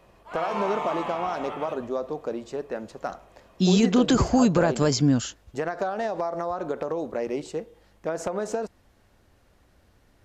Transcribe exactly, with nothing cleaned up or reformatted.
તળાજ નગરપાલિકામાં અનેકવાર રજૂઆતો કરી છે, તેમ છતાં еду ты хуй брать возьмешь, જેના કારણે અવારનવાર ગટરો ઉભરાઈ રહી છે. ત્યારે સમયસર